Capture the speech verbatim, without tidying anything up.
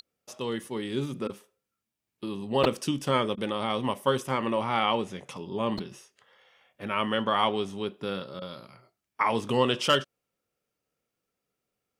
story for you. This is the it was one of two times I've been in Ohio. It was my first time in Ohio. I was in Columbus, and I remember I was with the uh, I was going to church.